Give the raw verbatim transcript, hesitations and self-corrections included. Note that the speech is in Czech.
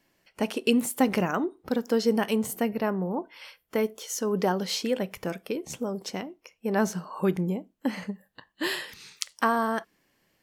Taky Instagram, protože na Instagramu teď jsou další lektorky slouček, je nás hodně. A